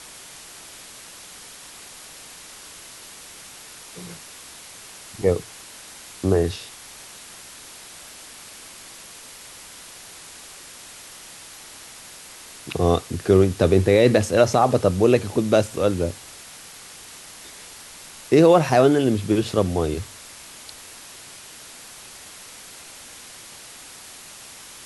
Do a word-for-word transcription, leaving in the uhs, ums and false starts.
جاوب. ماشي. اه الكروي. طب انت جاي بأسئلة صعبة، طب بقول لك خد بقى السؤال ده. ايه هو الحيوان اللي مش بيشرب مية؟